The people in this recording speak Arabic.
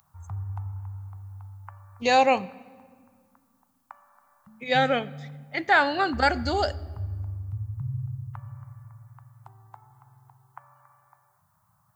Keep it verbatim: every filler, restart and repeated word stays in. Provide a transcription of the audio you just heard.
يا رب. يا رب. انت عموما برضو.